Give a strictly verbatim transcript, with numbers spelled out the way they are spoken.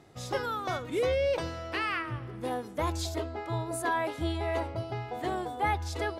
The vegetables are here. The vegetables